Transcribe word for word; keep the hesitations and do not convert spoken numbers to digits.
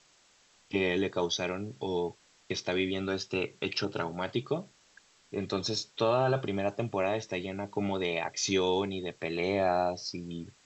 que le causaron o que está viviendo este hecho traumático. Entonces, toda la primera temporada está llena como de acción y de peleas y